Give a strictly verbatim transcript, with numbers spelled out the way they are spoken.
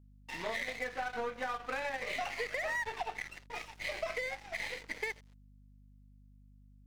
Mummy के साथ हो गया प्रैंक।